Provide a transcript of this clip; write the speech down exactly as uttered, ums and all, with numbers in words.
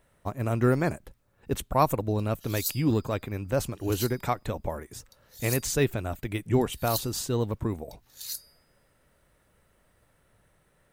in under a minute. It's profitable enough to make you look like an investment wizard at cocktail parties, and it's safe enough to get your spouse's seal of approval.